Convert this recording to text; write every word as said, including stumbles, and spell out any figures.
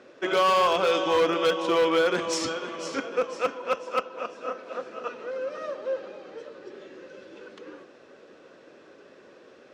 گاه قرب تو برس.